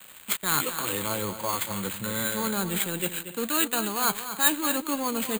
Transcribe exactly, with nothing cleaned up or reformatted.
さあ、偉いお母さんですね。そうなんですよ。で、届いたのは台風ろくごうの接